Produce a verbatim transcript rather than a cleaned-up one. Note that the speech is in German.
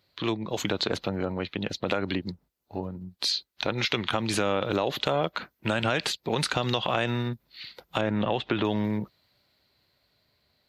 geflogen, auch wieder zur S-Bahn gegangen, weil ich bin ja erstmal da geblieben. Und dann, stimmt, kam dieser Lauftag. Nein, halt, bei uns kam noch ein, ein Ausbildung